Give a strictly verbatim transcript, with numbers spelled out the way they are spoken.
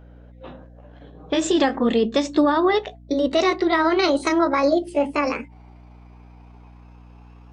Ez irakurri testu hauek literatura ona izango balitz bezala.